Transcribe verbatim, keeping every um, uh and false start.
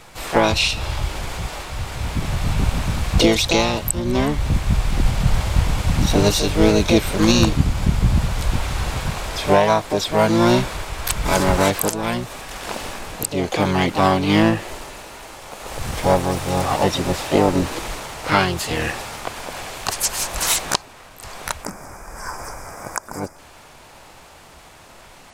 fresh deer scat in there. So this is really good for me. It's right off this runway by my rifle line. The deer come right down here, travel the edge of this field and pines here.